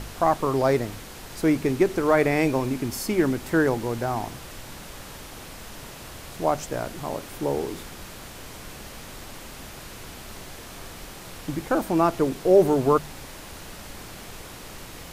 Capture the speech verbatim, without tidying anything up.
proper lighting so you can get the right angle and you can see your material go down. Let's watch that, how it flows. And be careful not to overwork